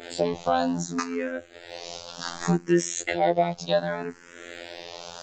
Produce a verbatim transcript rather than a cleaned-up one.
Some friends, we uh, put this car back together.